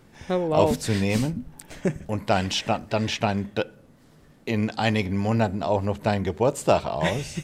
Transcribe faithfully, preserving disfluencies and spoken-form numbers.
wow. aufzunehmen und dann stand, dann stand in einigen Monaten auch noch dein Geburtstag aus.